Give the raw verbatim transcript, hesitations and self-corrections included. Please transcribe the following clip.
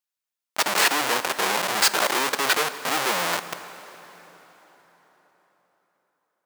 Vielwertvoller als chaotische Übungen.